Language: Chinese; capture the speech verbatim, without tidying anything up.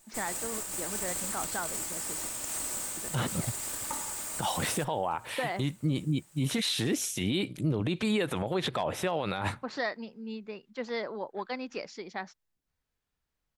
起来就也会觉得挺搞笑的一些事情。搞笑啊！对，你你你你去实习，努力毕业，怎么会是搞笑呢？不是，你你得就是我我跟你解释一下。